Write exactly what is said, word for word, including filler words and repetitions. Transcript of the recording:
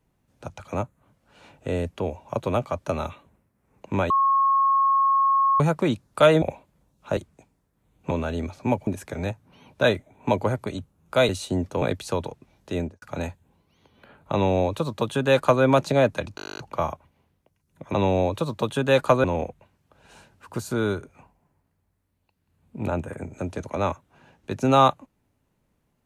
だったかな。えーと、あとなんかあったな。まあ、ごひゃくいっかいも、はい、のなります。まあ、これですけどね。第、まあ、ごひゃくいっかい浸透のエピソードっていうんですかね。あの、ちょっと途中で数え間違えたりとか、あの、ちょっと途中で数えの複数、なんて、なんていうのかな。別な